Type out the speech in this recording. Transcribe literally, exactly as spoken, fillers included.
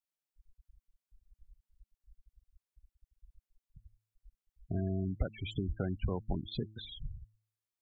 And battery still saying twelve point six.